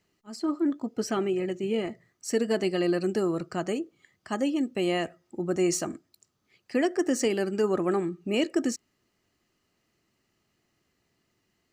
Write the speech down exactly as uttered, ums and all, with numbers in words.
அசோகன் குப்புசாமி எழுதிய சிறுகதைகளிலிருந்து ஒரு கதை. கதையின் பெயர் உபதேசம். கிழக்கு திசையிலிருந்து ஒருவனும் மேற்கு திசை